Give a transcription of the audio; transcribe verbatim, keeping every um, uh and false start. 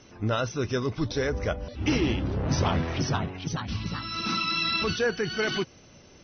Nastavak jednog početka i... Zajr, zajr, zajr, zajr. Početak prepočetka.